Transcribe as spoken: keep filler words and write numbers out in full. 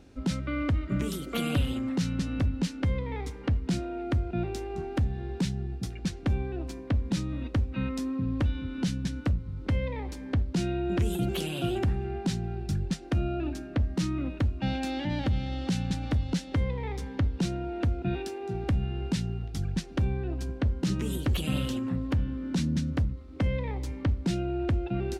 Beat Game. Beat Game. Beat Game.